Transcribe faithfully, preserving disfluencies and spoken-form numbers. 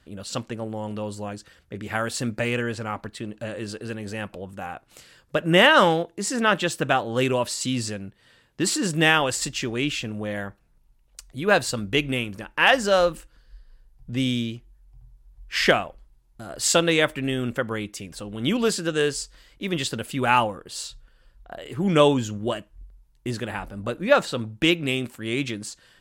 you know, something along those lines. Maybe Harrison Bader is an opportunity, uh, is, is an example of that. But now, this is not just about late off season. This is now a situation where you have some big names. Now, as of the show, uh, Sunday afternoon, February eighteenth. So when you listen to this, even just in a few hours, uh, who knows what is going to happen. But we have some big name free agents